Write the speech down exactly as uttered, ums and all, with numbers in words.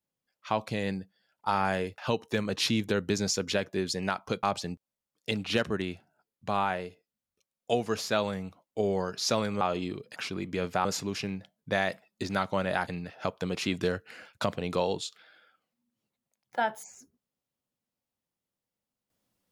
How can I help them achieve their business objectives and not put jobs in, in jeopardy by overselling or selling value, actually be a valid solution that is not going to act and help them achieve their company goals? That's